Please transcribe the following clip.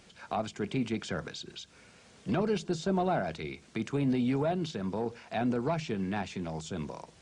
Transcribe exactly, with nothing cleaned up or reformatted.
of strategic services. Notice the similarity between the U N symbol and the Russian national symbol.